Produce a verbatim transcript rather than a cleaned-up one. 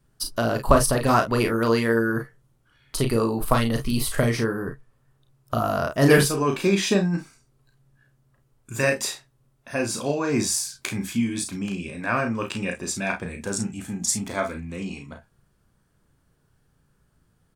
uh, quest I got way earlier to go find a thief's treasure. Uh, and there's, there's a location that has always confused me, and now I'm looking at this map and it doesn't even seem to have a name.